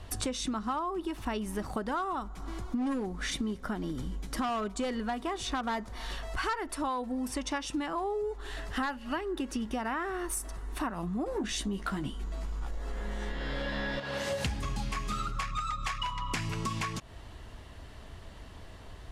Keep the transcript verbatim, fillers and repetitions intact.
چشمه‌های فیض خدا نوش می‌کنی تا جلوگر شود پر طاووس چشم او، هر رنگ دیگر است فراموش می‌کنی.